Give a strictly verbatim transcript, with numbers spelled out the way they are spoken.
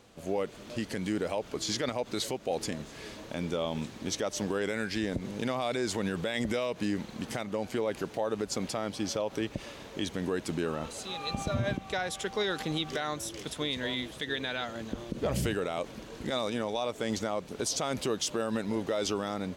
what he can do to help us. He's going to help this football team. And um, he's got some great energy. And you know how it is when you're banged up, you, you kind of don't feel like you're part of it sometimes. He's healthy. He's been great to be around. Is he an inside guy strictly, or can he bounce between? Or are you figuring that out right now? You got to figure it out. You got to, you know, a lot of things now. It's time to experiment, move guys around, and